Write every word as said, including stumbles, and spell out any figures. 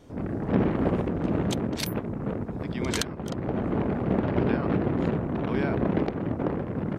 I think you went down. Went down. Oh yeah.